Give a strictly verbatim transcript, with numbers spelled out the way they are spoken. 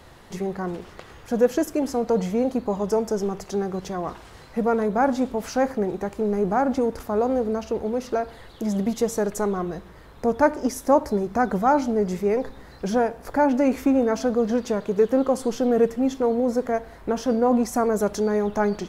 dźwiękami. Przede wszystkim są to dźwięki pochodzące z matczynego ciała. Chyba najbardziej powszechnym i takim najbardziej utrwalonym w naszym umyśle jest bicie serca mamy. To tak istotny i tak ważny dźwięk, że w każdej chwili naszego życia, kiedy tylko słyszymy rytmiczną muzykę, nasze nogi same zaczynają tańczyć.